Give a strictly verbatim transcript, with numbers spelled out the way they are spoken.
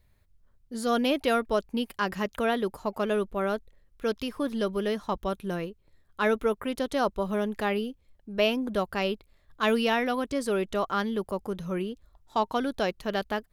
জনে তেওঁৰ পত্নীক আঘাত কৰা লোকসকলৰ ওপৰত প্ৰতিশোধ ল'বলৈ শপত লয় আৰু প্ৰকৃততে অপহৰণকাৰী, বেংক ডকাইত আৰু ইয়াৰ লগতে জড়িত আন লোককো ধৰি সকলো তথ্যদাতাক